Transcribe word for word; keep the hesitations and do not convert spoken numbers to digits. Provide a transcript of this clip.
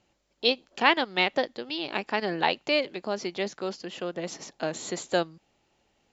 it kind of mattered to me I kind of liked it because it just goes to show there's a system